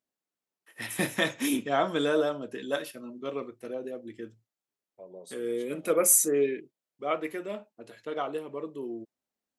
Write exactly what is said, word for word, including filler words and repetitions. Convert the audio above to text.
يا عم لا لا ما تقلقش، انا مجرب الطريقة دي قبل كده. خلاص ماشي. آه، انت بس آه، بعد كده هتحتاج عليها برضو